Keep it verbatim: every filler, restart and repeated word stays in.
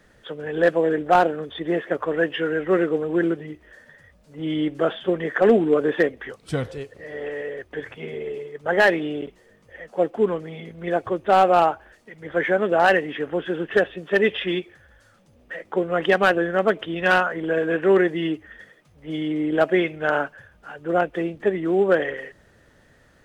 insomma, nell'epoca del V A R non si riesca a correggere un errore come quello di, di Bastoni e Kalulu, ad esempio. Certo. Eh, perché magari eh, qualcuno mi, mi raccontava e mi faceva notare, dice, fosse successo in Serie C, eh, con una chiamata di una panchina, il, l'errore di, di La Penna durante l'Inter Juve